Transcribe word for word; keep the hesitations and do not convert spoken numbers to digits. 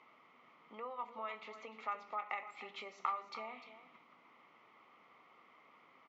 Know of more interesting transport app features out there?